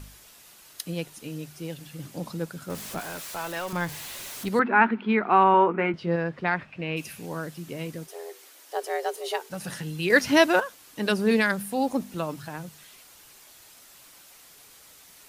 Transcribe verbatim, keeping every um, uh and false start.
Inject, injecteren is misschien een ongelukkige pa- parallel, maar je wordt eigenlijk hier al een beetje klaargekneed voor het idee dat, er, dat, er, dat, we, ja, dat we geleerd hebben en dat we nu naar een volgend plan gaan.